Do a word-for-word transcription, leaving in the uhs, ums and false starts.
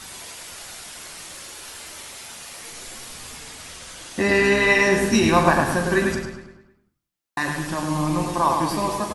Eh, sì, vabbè, sempre in eh, diciamo, non proprio, sono stato